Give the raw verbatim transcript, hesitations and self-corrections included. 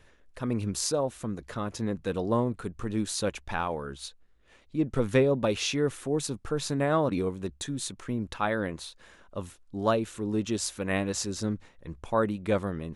coming himself from the continent that alone could produce such powers. He had prevailed by sheer force of personality over the two supreme tyrants of life, religious fanaticism, and party government.